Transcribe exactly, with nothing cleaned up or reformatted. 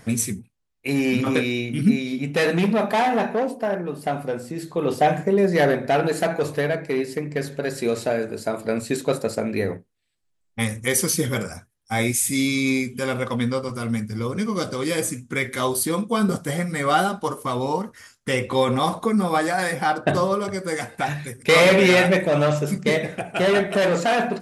Buenísimo. Y, No te- Ujú. y, y termino acá en la costa, en los San Francisco, Los Ángeles, y aventarme esa costera que dicen que es preciosa desde San Francisco hasta San Diego. Eh, Eso sí es verdad. Ahí sí te la recomiendo totalmente. Lo único que te voy a decir, precaución cuando estés en Nevada, por favor. Te conozco, no vayas a dejar todo lo que te gastaste, todo Qué lo que bien me ganaste. conoces, qué, qué, pero ¿sabes?